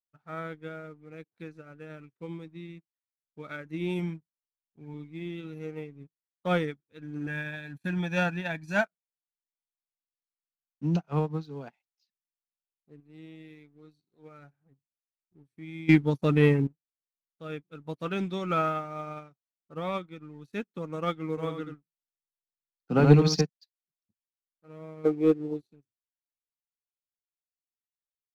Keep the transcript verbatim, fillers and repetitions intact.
حاجة مركز عليها الكوميدي وقديم وجيل هنيدي. طيب ال- الفيلم ده ليه أجزاء؟ لا، هو جزء واحد. ليه جزء واحد وفي بطلين. طيب البطلين دول آه، راجل وست ولا راجل وراجل؟ راجل وست. راجل وست.